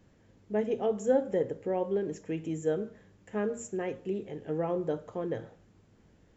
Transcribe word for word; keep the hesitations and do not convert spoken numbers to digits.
but he observed that the problem is criticism comes nightly and around the corner